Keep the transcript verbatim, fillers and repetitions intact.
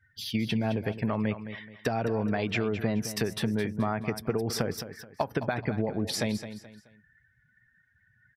huge amount of economic data or major events to, to move markets, but also off the back of what we've seen